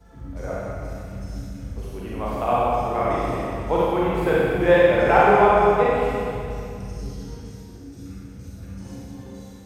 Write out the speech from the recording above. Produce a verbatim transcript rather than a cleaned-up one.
Hospodin vás dává spravedlivě. Hospodin se bude radovat děti.